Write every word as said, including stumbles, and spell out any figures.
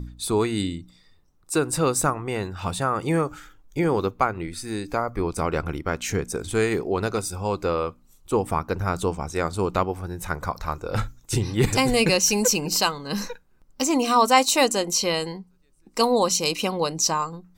所以政策上面好像因为因为我的伴侣是大概比我早两个礼拜确诊，所以我那个时候的做法跟他的做法是一样，所以我大部分是参考他的经验。在那个心情上呢，而且你还有在确诊前跟我写一篇文章，